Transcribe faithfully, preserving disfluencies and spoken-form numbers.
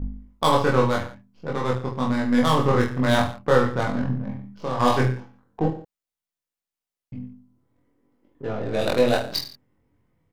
Aasedolle tota, niin, niin algoritmeja pöytään, niin, niin saadaan sitten. Joo, ja vielä, vielä